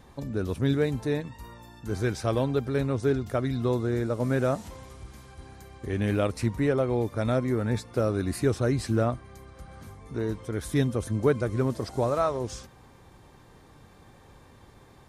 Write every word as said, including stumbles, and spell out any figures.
del dos mil veinte, desde el Salón de Plenos del Cabildo de La Gomera, en el archipiélago canario, en esta deliciosa isla de trescientos cincuenta kilómetros cuadrados,